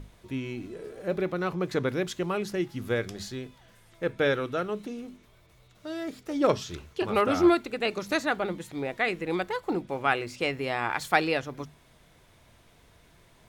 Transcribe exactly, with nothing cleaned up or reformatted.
ότι έπρεπε να έχουμε ξεμπερδέψει και μάλιστα η κυβέρνηση επέρονταν ότι έχει τελειώσει. Και γνωρίζουμε αυτά. Ότι και τα είκοσι τέσσερα πανεπιστημιακά ιδρύματα έχουν υποβάλει σχέδια ασφαλείας όπως